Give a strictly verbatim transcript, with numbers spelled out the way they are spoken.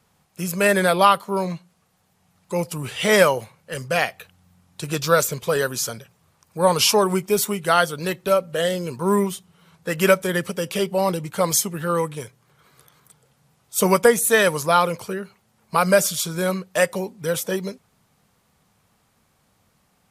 These men in that locker room go through hell and back to get dressed and play every Sunday. We're on a short week this week. Guys are nicked up, banged, and bruised. They get up there, they put their cape on, they become a superhero again. So what they said was loud and clear. My message to them echoed their statement.